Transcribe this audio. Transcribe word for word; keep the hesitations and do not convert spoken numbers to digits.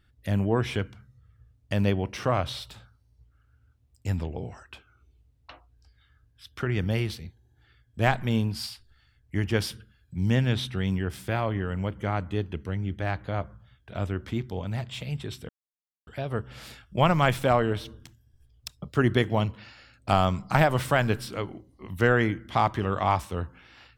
and worship, and they will trust in the Lord. It's pretty amazing. That means you're just ministering your failure and what God did to bring you back up to other people, and that changes their forever. One of my failures, a pretty big one, um, I have a friend that's a very popular author,